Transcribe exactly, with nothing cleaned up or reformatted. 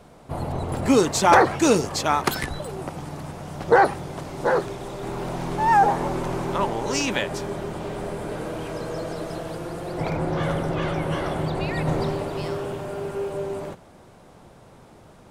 Good, Chop. Good, Chop. I don't believe it.